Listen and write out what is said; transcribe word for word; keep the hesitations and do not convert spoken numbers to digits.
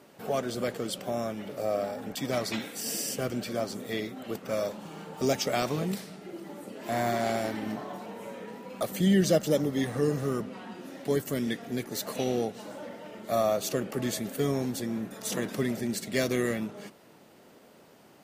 Waters of Echoes Pond uh, in two thousand seven, two thousand eight with uh, Electra Avalon. And a few years after that movie, her and her boyfriend, Nick, Nicholas Cole, uh, started producing films and started putting things together. And